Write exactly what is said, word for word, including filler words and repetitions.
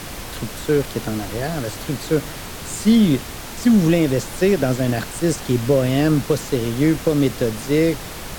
structure qui est en arrière. La structure, si, si vous voulez investir dans un artiste qui est bohème, pas sérieux, pas méthodique,